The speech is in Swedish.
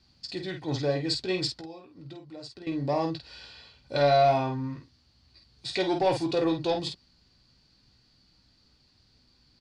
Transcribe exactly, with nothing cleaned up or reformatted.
Ett utgångsläge, springspår, dubbla springband. Um, ska gå barfota runt om.